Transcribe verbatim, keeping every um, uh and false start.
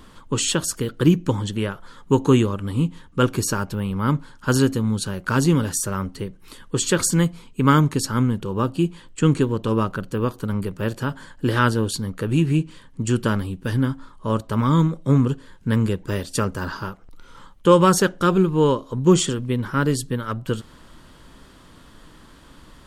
اس شخص کے قریب پہنچ گیا، وہ کوئی اور نہیں بلکہ ساتویں امام حضرت موسیٰ کاظم علیہ السلام تھے۔ اس شخص نے امام کے سامنے توبہ کی، چونکہ وہ توبہ کرتے وقت ننگے پیر تھا، لہٰذا اس نے کبھی بھی جوتا نہیں پہنا اور تمام عمر ننگے پیر چلتا رہا۔ توبہ سے قبل وہ بشر بن حارث بن عبد